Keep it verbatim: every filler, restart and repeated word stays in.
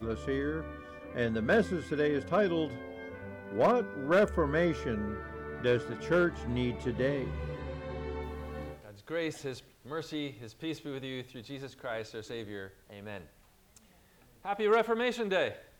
us here, and the message today is titled, What Reformation Does the Church Need Today? God's grace, His mercy, His peace be with you through Jesus Christ our Savior. Amen. Happy Reformation Day.